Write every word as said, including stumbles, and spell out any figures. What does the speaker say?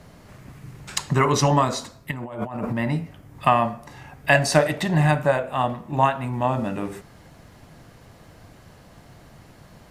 that it was almost, in a way, one of many. Um, and so it didn't have that um, lightning moment of